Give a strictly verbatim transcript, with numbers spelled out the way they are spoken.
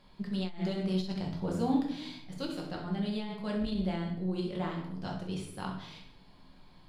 milyen döntéseket hozunk. Ezt úgy szoktam mondani, hogy ilyenkor minden új ránk mutat vissza.